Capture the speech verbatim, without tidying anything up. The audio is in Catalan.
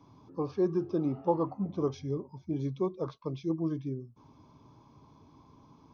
pel fet de tenir poca contracció o fins i tot expansió positiva.